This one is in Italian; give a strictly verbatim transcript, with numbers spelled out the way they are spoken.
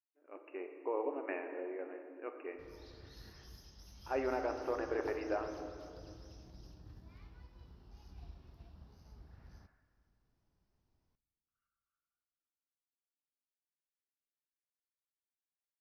Ok, come me praticamente, ok. Hai una canzone preferita?